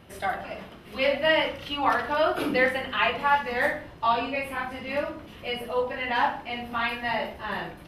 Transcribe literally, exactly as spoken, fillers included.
Start with the Q R code. There's an iPad there. All you guys have to do is open it up and find the um,